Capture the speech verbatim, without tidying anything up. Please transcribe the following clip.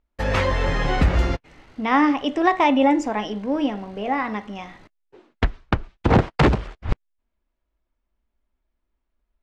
Nah, itulah keadilan seorang ibu yang membela anaknya.